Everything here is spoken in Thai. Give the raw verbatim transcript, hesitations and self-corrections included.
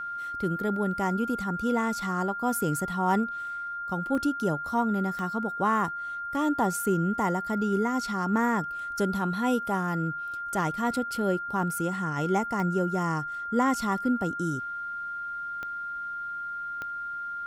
ถึงกระบวนการยุติธรรมที่ล่าช้าแล้วก็เสียงสะท้อนของผู้ที่เกี่ยวข้องเนี่ยนะคะเขาบอกว่าการตัดสินแต่ละคดีล่าช้ามากจนทำให้การจ่ายค่าชดเชยความเสียหายและการเยียวยาล่าช้าขึ้นไปอีก